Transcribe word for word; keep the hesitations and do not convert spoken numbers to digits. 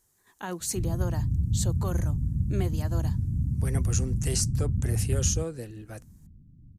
Auxiliadora, socorro, mediadora. Bueno, pues un texto precioso del Vaticano.